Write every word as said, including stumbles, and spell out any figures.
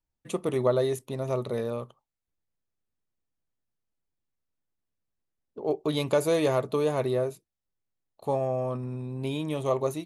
mucho, pero igual hay espinas alrededor. O, y en caso de viajar, ¿tú viajarías con niños o algo así?